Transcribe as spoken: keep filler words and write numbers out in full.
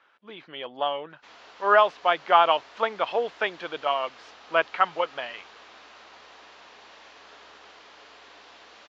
Leave me alone, or else, by God, I'll fling the whole thing to the dogs, let come what may.